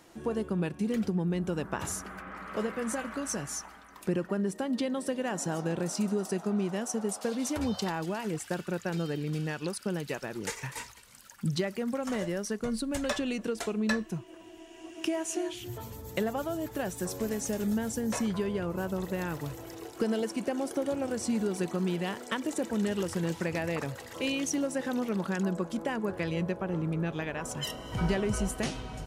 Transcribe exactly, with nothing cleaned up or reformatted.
puede convertir en tu momento de paz o de pensar cosas. Pero cuando están llenos de grasa o de residuos de comida, se desperdicia mucha agua al estar tratando de eliminarlos con la llave abierta, ya que en promedio se consumen ocho litros por minuto. ¿Qué hacer? El lavado de trastes puede ser más sencillo y ahorrador de agua. Cuando les quitamos todos los residuos de comida antes de ponerlos en el fregadero, y si los dejamos remojando en poquita agua caliente para eliminar la grasa. ¿Ya lo hiciste?